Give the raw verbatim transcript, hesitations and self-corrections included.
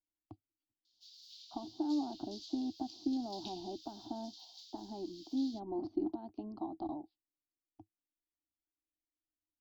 學生話佢知北思路係喺八鄉，但係唔知有冇小巴經嗰度